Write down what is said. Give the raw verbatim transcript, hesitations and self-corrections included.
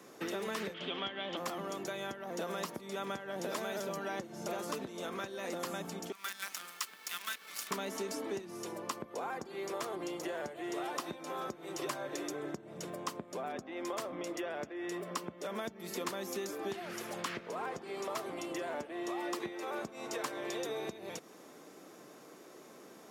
You're my left, you're my right. I'm wrong, I'm right. You're my stew, you're my right. You're my sunrise. Gasoline, you're my light. My future, my life. You're my peace, my safe space. Why the mommy daddy? Why the mommy daddy? Why the mommy daddy? You're my peace, you're my safe space. Why the mommy daddy? Why the mommy daddy?